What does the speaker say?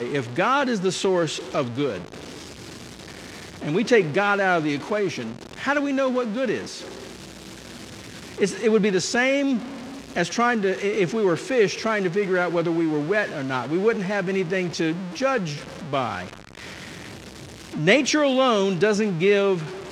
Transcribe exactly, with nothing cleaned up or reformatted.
If God is the source of good, and we take God out of the equation, how do we know what good is? It's, it would be the same as trying to, if we were fish, trying to figure out whether we were wet or not. We wouldn't have anything to judge by. Nature alone doesn't give